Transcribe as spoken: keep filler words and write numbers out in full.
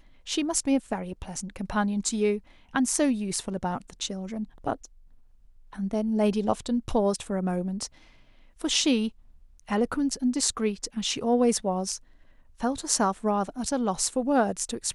She must be a very pleasant companion to you, and so useful about the children, but—" And then Lady Lufton paused for a moment, for she, eloquent and discreet as she always was, felt herself rather at a loss for words to express